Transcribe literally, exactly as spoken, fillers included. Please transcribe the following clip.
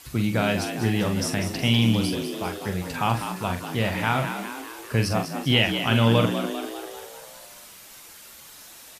Were you guys really on the same team? Was it like really tough? Like, yeah, how? Because, uh, yeah, I know a lot of